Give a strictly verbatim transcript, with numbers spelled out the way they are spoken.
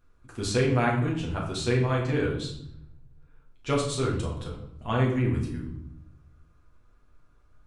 the same language and have the same ideas. Just so, Doctor. I agree with you.